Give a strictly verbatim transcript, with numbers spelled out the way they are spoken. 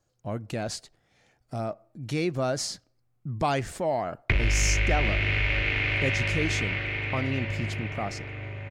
our guest, uh, gave us by far a stellar education on the impeachment process.